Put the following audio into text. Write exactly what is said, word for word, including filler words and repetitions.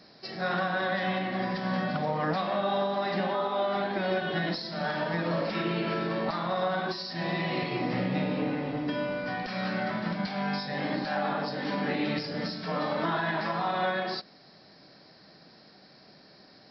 Time for all your goodness I will keep on singing. Ten thousand reasons for my heart.